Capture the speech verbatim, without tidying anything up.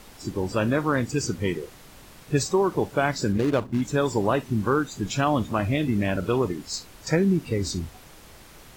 obstacles I never anticipated. Historical facts and made-up details alike converged to challenge my handyman abilities. Tell me, Casey,